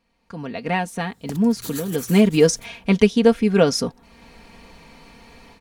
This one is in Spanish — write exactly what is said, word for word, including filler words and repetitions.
como la grasa, el músculo, los nervios, el tejido fibroso.